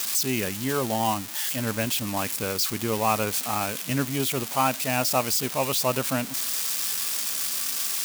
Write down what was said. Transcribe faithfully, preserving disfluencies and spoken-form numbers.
see a year-long intervention like this. We do a lot of uh, interviews for the podcast. Obviously, we publish a lot of different